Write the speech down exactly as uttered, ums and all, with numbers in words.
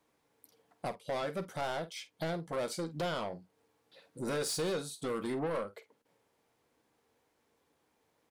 Apply the patch and press it down. This is dirty work.